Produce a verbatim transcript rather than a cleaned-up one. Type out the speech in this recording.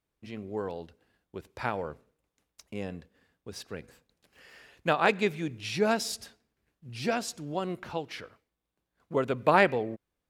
changing world with power and with strength. Now, I give you just, just one culture where the Bible